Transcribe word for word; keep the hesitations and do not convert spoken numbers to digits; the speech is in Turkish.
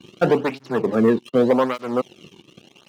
Bayağıdır da gitmedim. Hani son zamanlarda nasıl